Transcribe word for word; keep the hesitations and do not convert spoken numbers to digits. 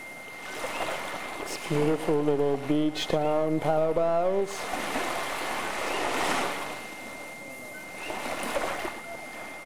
This beautiful little beach town, Palau Baos.